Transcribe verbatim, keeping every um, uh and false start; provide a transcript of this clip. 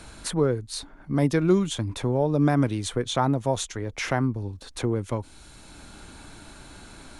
His words made allusion to all the memories which Anne of Austria trembled to evoke.